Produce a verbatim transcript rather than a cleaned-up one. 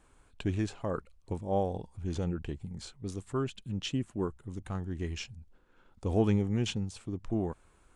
to his heart of all of his undertakings was the first and chief work of the congregation, the holding of missions for the poor,